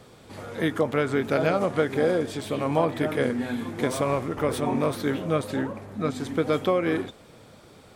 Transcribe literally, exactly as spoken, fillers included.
Il compreso italiano, perché ci sono molti che, che sono, sono nostri, nostri, nostri spettatori.